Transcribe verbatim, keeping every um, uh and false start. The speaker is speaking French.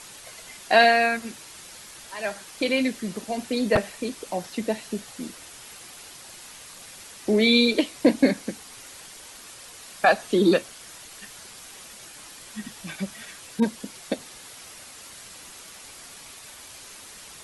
Euh, alors, quel est le plus grand pays d'Afrique en superficie? Oui, facile.